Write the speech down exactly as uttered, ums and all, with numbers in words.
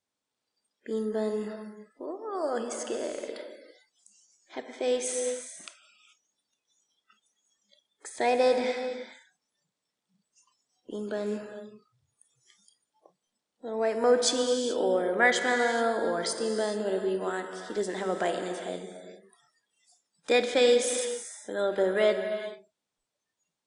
Bean Bun. Oh, he's scared. Happy face. Excited. Bean Bun. Little white mochi or marshmallow or steam bun, whatever you want. He doesn't have a bite in his head. Dead face with a little bit of red.